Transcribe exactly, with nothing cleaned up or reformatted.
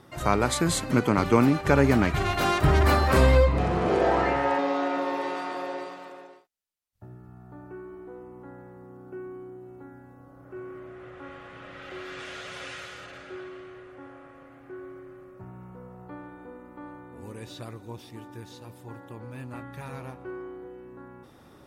Θάλασσες με τον Αντώνη Καραγιαννάκη. Ωρες αργός ήρθε σαν φορτωμένα κάρα,